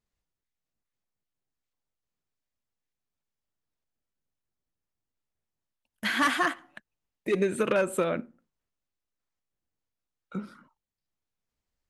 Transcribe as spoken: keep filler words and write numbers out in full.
Tienes razón.